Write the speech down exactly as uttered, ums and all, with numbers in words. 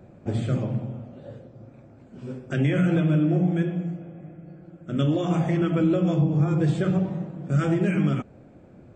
الشهر. أن يعلم المؤمن أن الله حين بلغه هذا الشهر فهذه نعمة